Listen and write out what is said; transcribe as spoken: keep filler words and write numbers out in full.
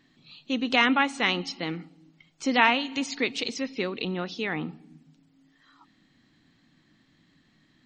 He began by saying to them, "Today this scripture is fulfilled in your hearing."